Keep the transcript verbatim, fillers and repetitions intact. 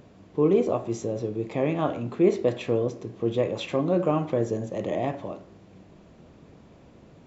police officers will be carrying out increased patrols to project a stronger ground presence at the airport